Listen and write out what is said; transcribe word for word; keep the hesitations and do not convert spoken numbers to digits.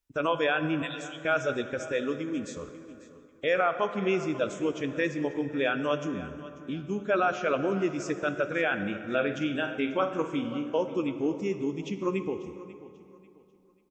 trentanove anni nella sua casa del castello di Windsor. Era a pochi mesi dal suo centesimo compleanno a giugno. Il duca lascia la moglie di settantatré anni, la regina, e quattro figli, otto nipoti e dodici pronipoti.